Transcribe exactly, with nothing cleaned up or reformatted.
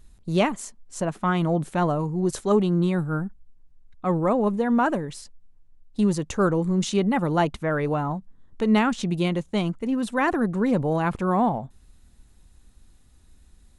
"Yes," said a fine old fellow who was floating near her. "A row of their mothers." He was a turtle whom she had never liked very well, but now she began to think that he was rather agreeable after all.